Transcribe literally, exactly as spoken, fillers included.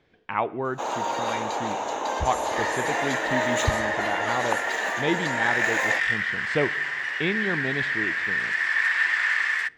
outward to trying to talk specifically to these parents about how to maybe navigate this tension. So in your ministry experience,